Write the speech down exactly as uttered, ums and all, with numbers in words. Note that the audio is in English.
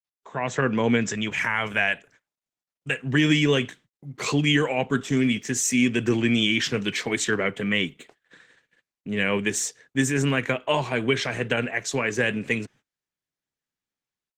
crossroad moments and you have that that really like clear opportunity to see the delineation of the choice you're about to make. You know, this this isn't like a, oh, I wish I had done X, Y, Z and things.